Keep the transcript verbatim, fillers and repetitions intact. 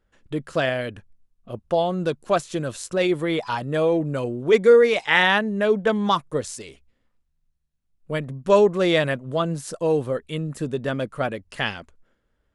declared, "Upon the question of slavery I know no Whiggery and no democracy," went boldly and at once over into the Democratic camp,